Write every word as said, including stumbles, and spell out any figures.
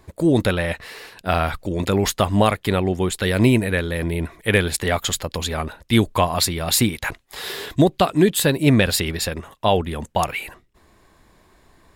kuuntelee äh, kuuntelusta, markkinaluvuista ja niin edelleen, niin edellisestä jaksosta tosiaan tiukkaa asiaa siitä. Mutta nyt sen immersiivisen audion pariin.